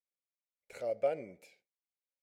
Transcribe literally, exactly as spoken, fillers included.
Trabant